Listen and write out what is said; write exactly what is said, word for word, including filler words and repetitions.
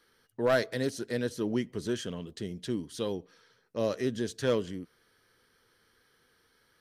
Right, and it's and it's a weak position on the team too. So uh, it just tells you